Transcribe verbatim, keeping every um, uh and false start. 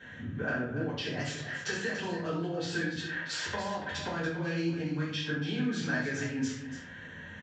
Uh, watch it, to settle a lawsuit sparked by the way in which the news magazines